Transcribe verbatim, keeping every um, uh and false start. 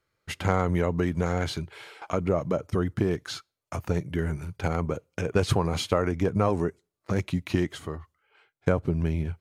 time, y'all be nice. And I dropped about three picks, I think, during the time, but that's when I started getting over it. Thank you, Kicks, for helping me.